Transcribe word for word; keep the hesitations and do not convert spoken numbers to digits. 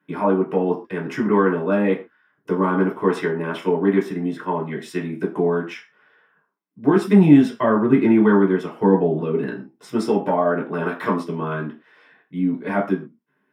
the Hollywood Bowl and the Troubadour in L A, the Ryman, of course, here in Nashville, Radio City Music Hall in New York City, the Gorge. Worst venues are really anywhere where there's a horrible load-in. Smithsonian Bar in Atlanta comes to mind. You have to